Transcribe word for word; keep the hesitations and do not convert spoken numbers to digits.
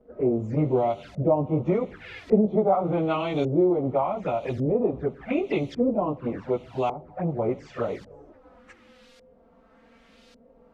A zebra donkey dupe. In two thousand nine, a zoo in Gaza admitted to painting two donkeys with black and white stripes.